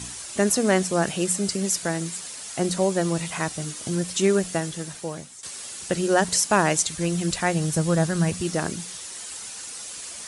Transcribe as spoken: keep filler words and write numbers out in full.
Then Sir Launcelot hastened to his friends, and told them what had happened, and withdrew with them to the forest. But he left spies to bring him tidings of whatever might be done.